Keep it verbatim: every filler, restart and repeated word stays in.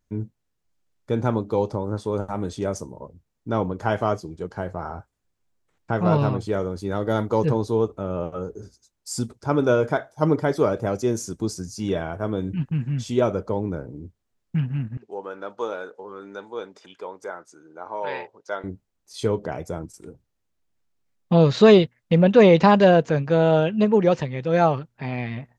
跟他们沟通，他说他们需要什么，那我们开发组就开发开发他们需要的东西，哦、然后跟他们沟通说，呃，实他们的开他们开出来的条件实不实际啊？他们需要的功能，嗯嗯嗯，我们能不能我们能不能提供这样子，然后这样修改这样子。哦，所以你们对他的整个内部流程也都要，哎、